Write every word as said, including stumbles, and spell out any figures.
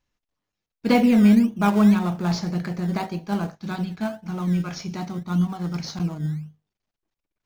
Prèviament va guanyar la plaça de catedràtic d'electrònica de la Universitat Autònoma de Barcelona.